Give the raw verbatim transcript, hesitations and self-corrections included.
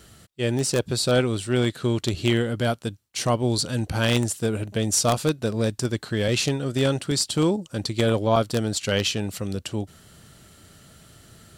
Yeah, in this episode, it was really cool to hear about the troubles and pains that had been suffered that led to the creation of the Untwist tool, and to get a live demonstration from the tool.